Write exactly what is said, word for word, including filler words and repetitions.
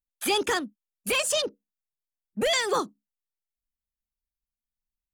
全艦前進、ブーンを